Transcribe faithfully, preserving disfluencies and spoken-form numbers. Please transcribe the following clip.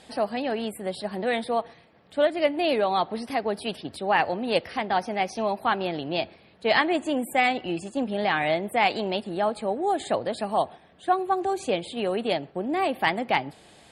手很有意思的是，很多人说，除了这个内容啊不是太过具体之外，我们也看到现在新闻画面里面，这安倍晋三与习近平两人在应媒体要求握手的时候，双方都显示有一点不耐烦的感觉。